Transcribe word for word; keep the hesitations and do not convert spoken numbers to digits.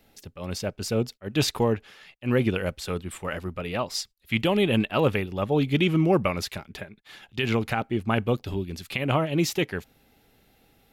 to bonus episodes, our Discord, and regular episodes before everybody else. If you donate at an elevated level, you get even more bonus content. A digital copy of my book, The Hooligans of Kandahar, and a sticker